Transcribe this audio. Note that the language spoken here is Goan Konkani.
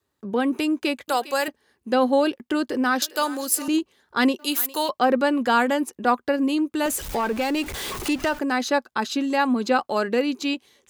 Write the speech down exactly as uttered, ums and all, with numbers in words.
bunting cake topper, the whole truth नाश्तो मुस्ली आनी इफको अर्बन गार्डन्स डॉ नीम प्लस ऑर्गेनिक कीटक नाशक आशिल्ल्या म्हज्या ऑर्डरीची